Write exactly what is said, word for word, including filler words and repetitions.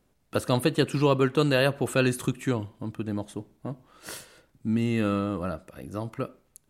Parce qu'en fait, il y a toujours Ableton derrière pour faire les structures, un peu des morceaux. Hein. Mais euh, voilà, par exemple,